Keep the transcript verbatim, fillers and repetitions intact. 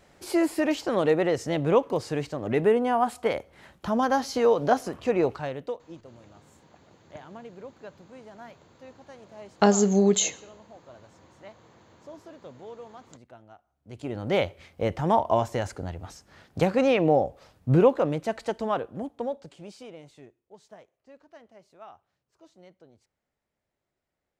練習する人のレベルですね、ブロックをする人のレベルに合わせて球出しを出す距離を変えるといいと思います。えあまりブロックが得意じゃないという方に対しては後ろの方から出すんですね。そうするとボールを待つ時間ができるので、えー、球を合わせやすくなります。逆にもうブロックがめちゃくちゃ止まる、もっともっと厳しい練習をしたいという方に対しては少しネットに